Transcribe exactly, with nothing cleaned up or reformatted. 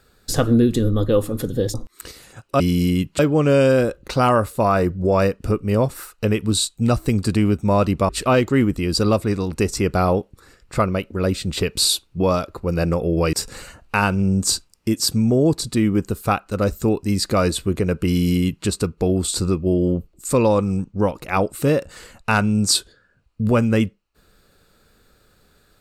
Just having moved in with my girlfriend for the first time. I, I want to clarify why it put me off, and it was nothing to do with Mardy Bach. I agree with you. It's a lovely little ditty about trying to make relationships work when they're not always. And it's more to do with the fact that I thought these guys were going to be just a balls to the wall, full on rock outfit. And when they